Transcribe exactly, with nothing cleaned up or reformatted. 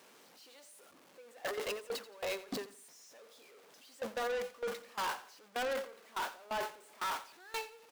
She just thinks everything is a toy, which is so cute. She's a very good cat. Very good cat. I like this cat. Hi.